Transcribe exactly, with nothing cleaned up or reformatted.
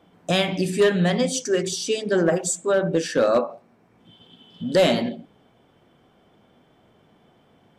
And if you have managed to exchange the light square bishop, then